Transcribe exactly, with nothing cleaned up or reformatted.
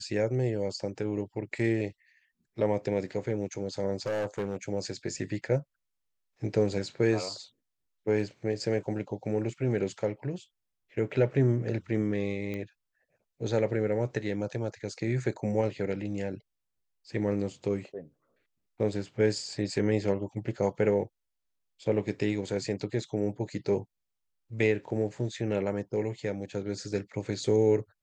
universidad me dio bastante duro porque la matemática fue mucho más avanzada, fue mucho más específica. Entonces, Claro. pues, pues me- se me complicó como los primeros cálculos. Creo que la prim- el primer, o sea, la primera materia de matemáticas que vi fue como álgebra lineal, si mal no estoy. Sí. Entonces, pues sí se me hizo algo complicado, pero, o sea, lo que te digo, o sea, siento que es como un poquito ver cómo funciona la metodología muchas veces del profesor,